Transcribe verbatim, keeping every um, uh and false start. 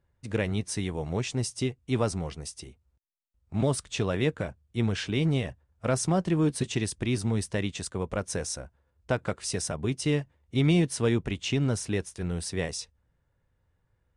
границы его мощности и возможностей. Мозг человека и мышление рассматриваются через призму исторического процесса, так как все события имеют свою причинно-следственную связь.